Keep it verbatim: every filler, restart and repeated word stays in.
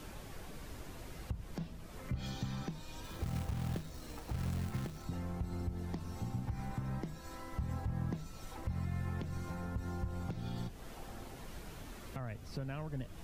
All right, so now we're going to